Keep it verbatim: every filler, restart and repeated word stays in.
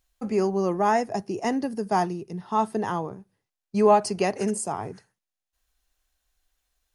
The automobile will arrive at the end of the valley in half an hour. You are to get inside.